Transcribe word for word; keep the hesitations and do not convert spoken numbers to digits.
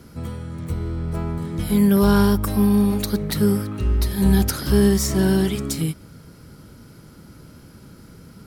Une loi contre toute notre solitude.